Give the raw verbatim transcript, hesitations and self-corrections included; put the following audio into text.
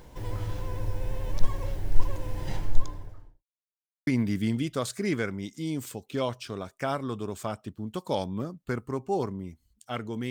Quindi vi invito a scrivermi info chiocciola carlodorofatti punto com per propormi argomenti